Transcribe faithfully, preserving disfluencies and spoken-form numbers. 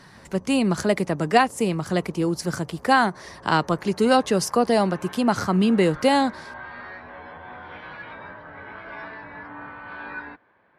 משפטים, מחלקת הבג"צים, מחלקת ייעוץ וחקיקה, הפרקליטויות שעוסקות היום בתיקים החמים ביותר,